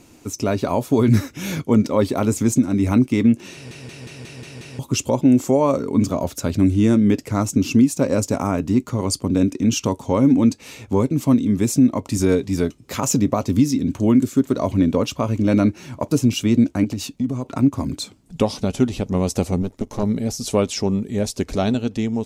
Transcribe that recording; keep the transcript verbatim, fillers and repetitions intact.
das gleich aufholen und euch alles Wissen an die Hand geben. Auch gesprochen vor unserer Aufzeichnung hier mit Carsten Schmiester. Er ist der A R D-Korrespondent in Stockholm und wollten von ihm wissen, ob diese, diese krasse Debatte, wie sie in Polen geführt wird, auch in den deutschsprachigen Ländern, ob das in Schweden eigentlich überhaupt ankommt. Doch, natürlich hat man was davon mitbekommen. Erstens, weil es schon erste kleinere Demos